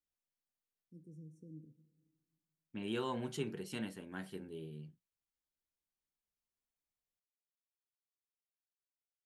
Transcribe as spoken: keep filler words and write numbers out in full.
en tus acciones. Me dio mucha impresión esa imagen de,